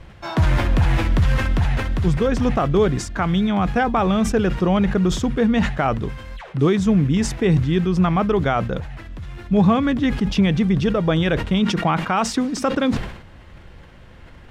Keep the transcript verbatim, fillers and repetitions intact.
Os dois lutadores caminham até a balança eletrônica do supermercado. Dois zumbis perdidos na madrugada. Muhammad, que tinha dividido a banheira quente com Acácio, está tranquilo.